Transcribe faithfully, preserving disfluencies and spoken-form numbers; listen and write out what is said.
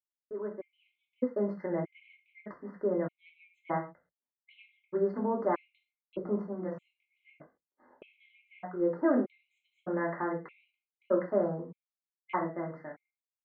With this instrument, the skin of the neck, reasonable depth, it contained a the Achilles from narcotic cocaine at a venture.